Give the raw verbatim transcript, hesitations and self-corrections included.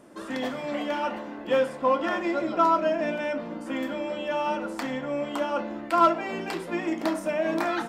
Siruyar, yeskogenin darelem, siruyar, siruyar, kalbin içti keseles.